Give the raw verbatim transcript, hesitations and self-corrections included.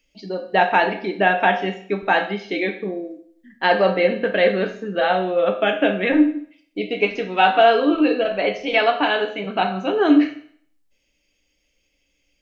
da, padre que, da parte desse que o padre chega com água benta pra exorcizar o apartamento e fica tipo, vá para a luz, Elizabeth, e ela parada assim, não tá funcionando.